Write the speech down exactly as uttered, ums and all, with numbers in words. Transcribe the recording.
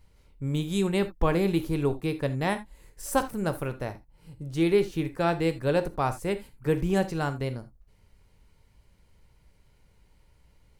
मिगी उ'नें पढ़े-लिखे लोकें कन्नै सख्त नफरत ऐ जेह्ड़े शिड़का दे गलत पास्सै गड्डियां चलांदे न।